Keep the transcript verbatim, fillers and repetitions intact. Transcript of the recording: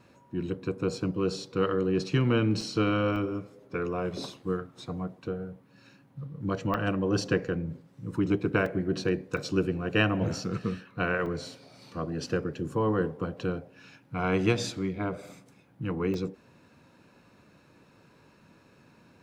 If you looked at the simplest, uh, earliest humans, uh, their lives were somewhat uh, much more animalistic, and if we looked it back, we would say that's living like animals. uh, it was probably a step or two forward, but uh, uh, yes, we have you know ways of